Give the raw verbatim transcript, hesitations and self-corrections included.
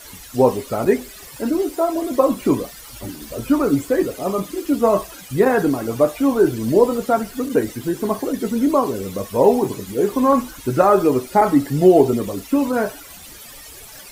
was a tzaddik, and there was someone about tshuva. And about tshuva, we say that Rambam teaches us, yeah, the Maggid about tshuva is more than a tzaddik, but basically it's a machlokes in Gemara. But Bo, with Rabbi Yochanan, the darg of a tzaddik more than about tshuva.